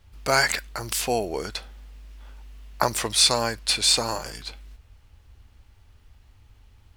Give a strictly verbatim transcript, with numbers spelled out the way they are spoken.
back and forward, and from side to side.